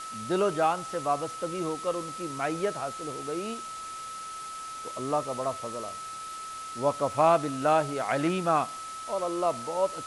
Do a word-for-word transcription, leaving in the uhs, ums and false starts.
دل و جان سے وابستگی ہو کر ان کی معیت حاصل ہو گئی تو اللہ کا بڑا فضل ہے۔ وَكَفَى بِاللَّهِ عَلِيمًا، اور اللہ بہت